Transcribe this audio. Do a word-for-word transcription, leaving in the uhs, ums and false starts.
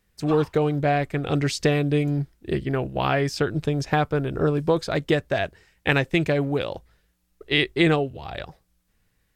it's worth going back and understanding, you know, why certain things happen in early books. I get that. And I think I will in a while.